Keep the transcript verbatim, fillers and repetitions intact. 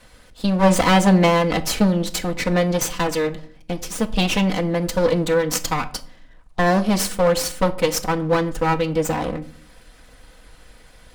He was as a man attuned to a tremendous hazard, anticipation and mental endurance taut, all his force focused on one throbbing desire.